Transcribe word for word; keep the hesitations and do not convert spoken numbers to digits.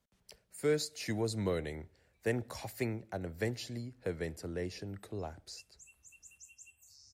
First she was moaning, then coughing, and eventually her ventilation collapsed.